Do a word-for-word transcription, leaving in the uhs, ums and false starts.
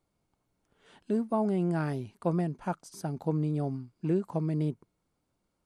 หรือเว้าง่ายๆก็แม่นพรรคสังคมนิยมหรือคอมมิวนิสต์